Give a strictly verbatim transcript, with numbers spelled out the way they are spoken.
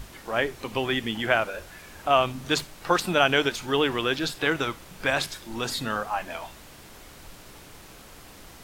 right? But believe me, you have it. Um, this person that I know that's really religious, they're the best listener I know.